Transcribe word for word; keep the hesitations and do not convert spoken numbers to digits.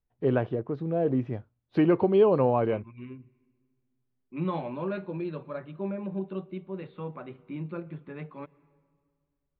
El ajiaco es una delicia. ¿Sí lo he comido o no, Adrián? Ujú. No, no lo he comido. Por aquí comemos otro tipo de sopa, distinto al que ustedes comen.